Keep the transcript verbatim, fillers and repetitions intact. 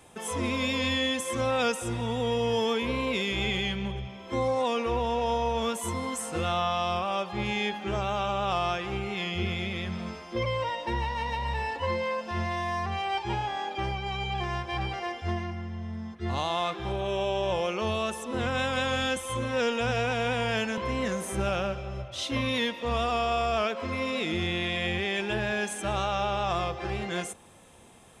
Să suim Colossus slavi plaim. Acolo smesele întinsă și păcliile s-a prins.